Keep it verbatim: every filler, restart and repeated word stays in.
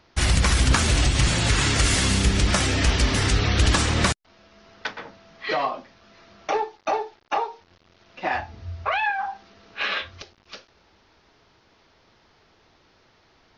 Dog. Cat.